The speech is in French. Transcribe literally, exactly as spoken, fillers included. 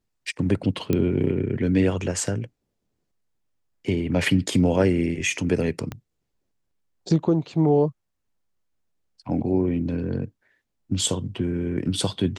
Je suis tombé contre euh, le meilleur de la salle et il m'a fait une kimura et je suis tombé dans les pommes. C'est quoi une kimura? En gros, une, euh, une sorte de, une sorte